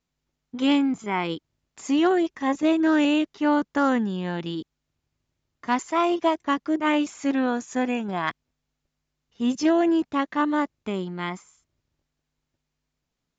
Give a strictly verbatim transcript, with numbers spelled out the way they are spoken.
現在、強い風の影響等により、火災が拡大する恐れが非常に高まっています。